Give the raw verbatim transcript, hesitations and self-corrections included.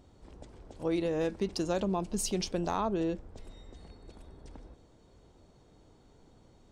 Leute, bitte, seid doch mal ein bisschen spendabel.